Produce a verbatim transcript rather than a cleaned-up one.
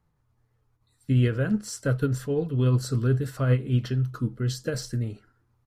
The events that unfold will solidify Agent Cooper's destiny.